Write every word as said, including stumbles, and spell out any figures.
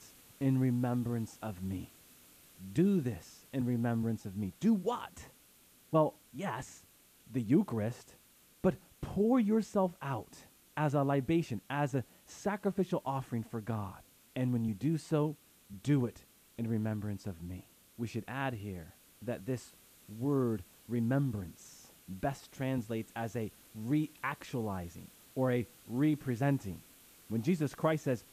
in remembrance of me. Do this in remembrance of me. Do what? Well, yes, the Eucharist, but pour yourself out as a libation, as a sacrificial offering for God. And when you do so, do it in remembrance of me. We should add here that this word remembrance best translates as a re-actualizing or a representing. When Jesus Christ says,